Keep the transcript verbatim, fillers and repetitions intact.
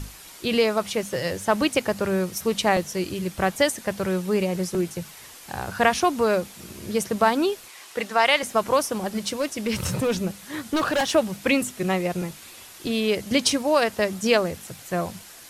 Или вообще события, которые случаются, или процессы, которые вы реализуете, хорошо бы, если бы они предварялись вопросом, а для чего тебе это нужно? Ну, хорошо бы, в принципе, наверное. И для чего это делается в целом?